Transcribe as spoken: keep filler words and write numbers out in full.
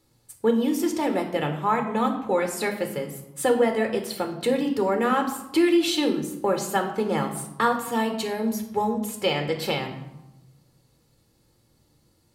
When use is directed on hard, non-porous surfaces, so whether it's from dirty doorknobs, dirty shoes, or something else, outside germs won't stand a chance.